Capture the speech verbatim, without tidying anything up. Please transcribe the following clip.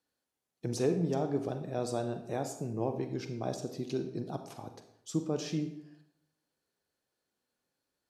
Im selben Jahr gewann er seinen ersten norwegischen Meistertitel in Abfahrt Super-G.